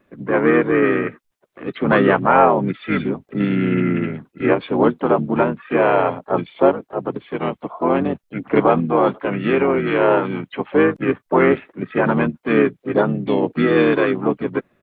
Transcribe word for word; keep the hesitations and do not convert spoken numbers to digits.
de haber eh, hecho una llamada a domicilio y, y hace vuelto la ambulancia al S A R, aparecieron estos jóvenes increpando al camillero y al chofer y después, ligeramente, tirando piedra y bloques de